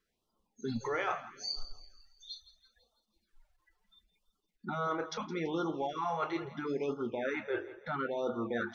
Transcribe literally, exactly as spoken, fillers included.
than grout. Um, it took me a little while. I didn't do it every day, but done it over about